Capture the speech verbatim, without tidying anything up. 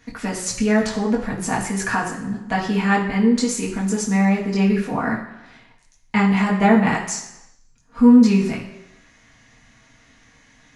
breakfast, Pierre told the princess, his cousin, that he had been to see Princess Mary the day before and had there met. Whom do you think?